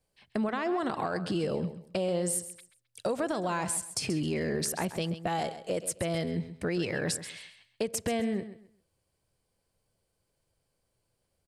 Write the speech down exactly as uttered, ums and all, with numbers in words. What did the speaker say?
And what I want to argue is over the last two years, I think that it's been three years, it's been